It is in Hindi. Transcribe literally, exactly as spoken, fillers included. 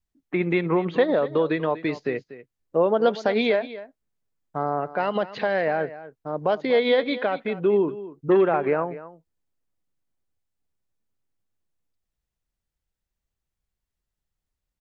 तीन दिन रूम से और दो दिन ऑफिस से, तो मतलब सही है। हाँ काम अच्छा है यार। हाँ बस यही है कि काफी दूर दूर आ गया हूँ।